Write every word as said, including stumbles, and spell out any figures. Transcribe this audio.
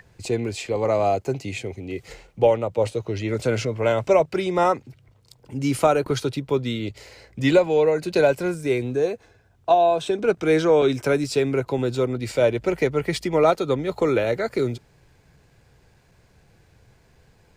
dicembre ci lavorava tantissimo, quindi buono, a posto così, non c'è nessun problema. Però prima di fare questo tipo di, di lavoro in tutte le altre aziende ho sempre preso il tre dicembre come giorno di ferie. Perché? Perché stimolato da un mio collega che un